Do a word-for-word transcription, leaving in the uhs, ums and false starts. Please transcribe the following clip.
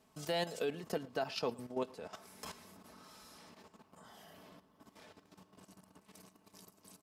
Then a little dash of water.